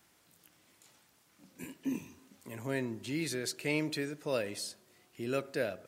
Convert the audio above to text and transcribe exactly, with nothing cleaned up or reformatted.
And when Jesus came to the place, he looked up